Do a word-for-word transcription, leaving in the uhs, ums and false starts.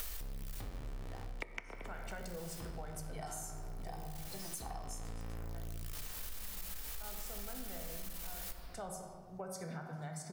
Try, tried to illustrate the points, but yes, yeah, different styles. Um, so Monday, uh, tell us what's going to happen next.